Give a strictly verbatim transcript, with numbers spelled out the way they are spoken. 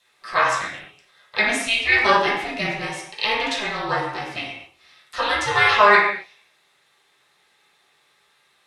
Cross-learning. I receive your love and forgiveness and eternal life by faith. Come into my heart